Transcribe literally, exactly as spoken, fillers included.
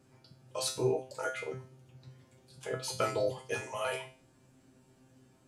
a spool, actually. I have a spindle in my